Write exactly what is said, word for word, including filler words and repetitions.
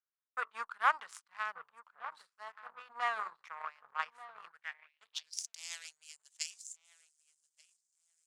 But you can understand, you can understand, there can be no joy in life for me without pictures staring me in the face.